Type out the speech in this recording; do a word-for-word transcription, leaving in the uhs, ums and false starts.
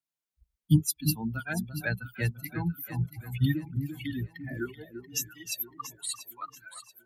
Insbesondere bei der Fertigung von Profil- und Filmteilen ist dies von großem Vorteil.